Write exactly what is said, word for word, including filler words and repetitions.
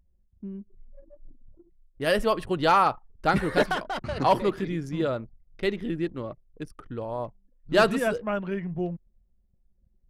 Hm. Ja, das ist überhaupt nicht rund. Ja, danke, du kannst mich auch, auch nur kritisieren. Katie kritisiert nur. Ist klar. Ja, das ist erstmal ein Regenbogen.